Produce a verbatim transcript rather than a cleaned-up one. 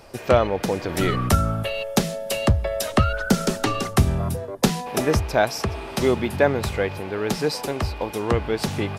The thermal point of view. In this test, we will be demonstrating the resistance of the RoboSpeak